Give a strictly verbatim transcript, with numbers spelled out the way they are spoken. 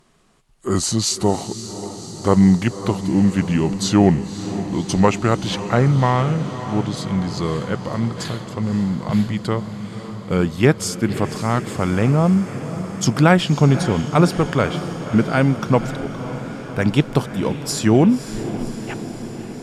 Es ist doch, dann gibt doch irgendwie die Option. So, zum Beispiel hatte ich einmal, wurde es in dieser App angezeigt von dem Anbieter, äh, jetzt den Vertrag verlängern zu gleichen Konditionen. Alles bleibt gleich, mit einem Knopfdruck. Dann gibt doch die Option, ja,